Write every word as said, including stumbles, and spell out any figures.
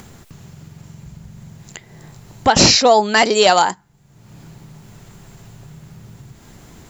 пошел налево